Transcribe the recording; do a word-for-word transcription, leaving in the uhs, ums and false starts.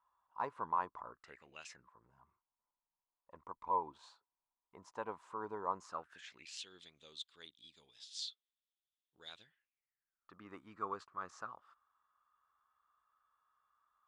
I, for my part, take a lesson from them, and propose, instead of further unselfishly serving those great egoists, rather, to be the egoist myself.